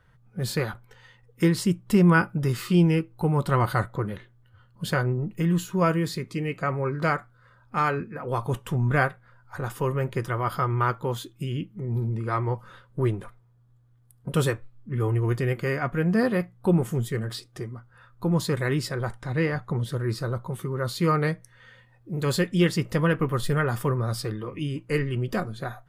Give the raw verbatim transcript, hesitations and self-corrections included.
O sea, el sistema define cómo trabajar con él. O sea, el usuario se tiene que amoldar al, o acostumbrar a la forma en que trabajan MacOS y, digamos, Windows. Entonces, lo único que tiene que aprender es cómo funciona el sistema, cómo se realizan las tareas, cómo se realizan las configuraciones. Entonces, y el sistema le proporciona la forma de hacerlo y es limitado. O sea,